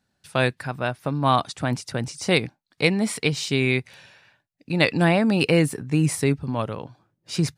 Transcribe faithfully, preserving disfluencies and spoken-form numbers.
Vogue cover for March twenty twenty-two. In this issue, you know, Naomi is the supermodel. She's